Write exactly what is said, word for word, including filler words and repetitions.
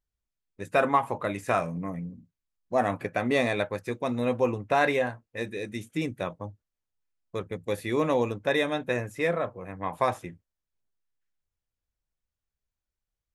de estar más focalizado, ¿no? En- bueno, aunque también en la cuestión cuando uno es voluntaria es, es distinta, pues, porque pues si uno voluntariamente se encierra, pues es más fácil.